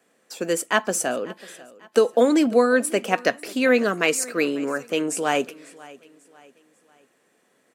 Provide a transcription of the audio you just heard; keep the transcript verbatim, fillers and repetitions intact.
for this episode, the only words that kept appearing on my screen were things like